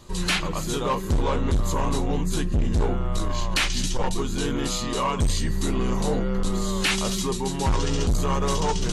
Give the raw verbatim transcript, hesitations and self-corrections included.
I said I feel like Matana won't take me no bitch. She poppers in and she out and she feeling hopeless. I slip a Molly inside her up.